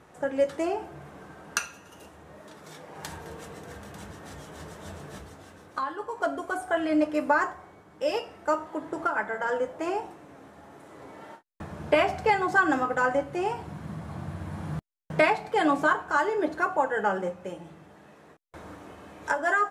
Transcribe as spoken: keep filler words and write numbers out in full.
कर लेते हैं। आलू को कद्दूकस कर लेने के बाद एक कप कुट्टू का आटा डाल देते हैं। टेस्ट के अनुसार नमक डाल देते हैं। टेस्ट के अनुसार काली मिर्च का पाउडर डाल देते हैं। अगर आप